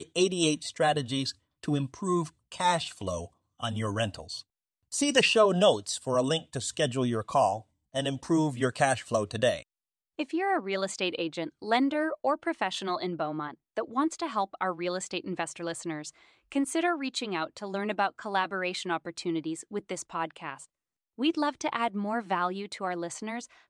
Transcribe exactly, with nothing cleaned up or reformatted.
eighty-eight strategies to improve cash flow on your rentals. See the show notes for a link to schedule your call and improve your cash flow today. If you're a real estate agent, lender, or professional in Beaumont that wants to help our real estate investor listeners, consider reaching out to learn about collaboration opportunities with this podcast. We'd love to add more value to our listeners